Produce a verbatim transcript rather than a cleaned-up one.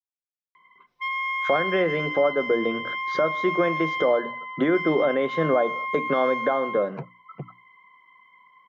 Fundraising for the building subsequently stalled due to a nationwide economic downturn.